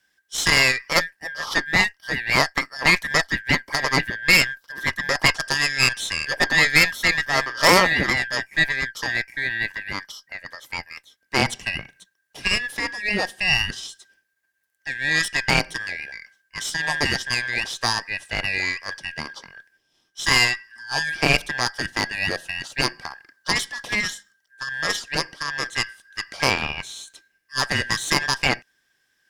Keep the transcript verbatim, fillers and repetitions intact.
So, at sa monthly nga, automatic din para na for men, kasi tumakatayin nga siya. Kapag may one son of an hour, the equivalent to a quarter of the month over that four months. That's correct. Time for the war first. The war is about to Norway. Assuming there is no more start with February until winter. So, you have to not take the war first work permit. Just because the most work permits of the past, like in December